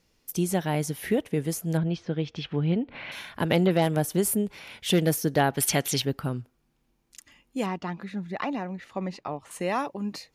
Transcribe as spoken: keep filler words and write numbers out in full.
diese Reise führt. Wir wissen noch nicht so richtig, wohin. Am Ende werden wir es wissen. Schön, dass du da bist. Herzlich willkommen. Ja, danke schön für die Einladung. Ich freue mich auch sehr und